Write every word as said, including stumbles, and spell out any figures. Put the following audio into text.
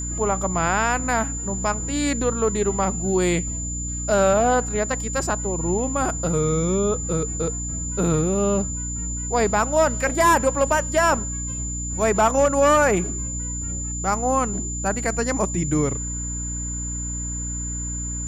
Pulang kemana? Numpang tidur lo di rumah gue. Eh, ternyata kita satu rumah. Eh, eh, eh, eh. Woi, bangun, kerja dua puluh empat jam. Woi, bangun, woi. Bangun. Tadi katanya mau tidur.